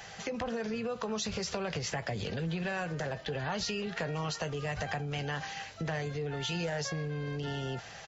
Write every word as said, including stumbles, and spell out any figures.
Per d'arriba com se gesta la que està caient. Un llibre de lectura àgil, que no està lligat a cap mena d'ideologies ni